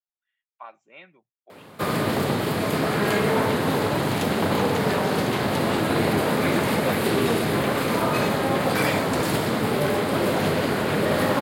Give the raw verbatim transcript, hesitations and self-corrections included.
fazendo.